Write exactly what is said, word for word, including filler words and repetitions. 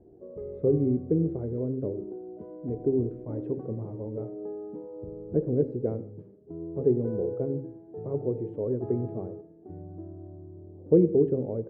所以冰塊嘅溫度亦都會快速咁下降㗎。喺同一時間，我哋用毛巾包裹住所有嘅冰塊，可以保障外界